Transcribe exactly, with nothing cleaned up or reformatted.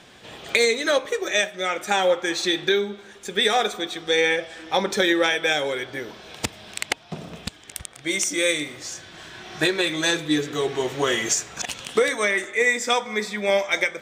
And you know, people ask me all the time what this shit do. To be honest with you, man, I'm gonna tell you right now what it do. B C As, they make lesbians go both ways. But anyway, any supplements you want, I got the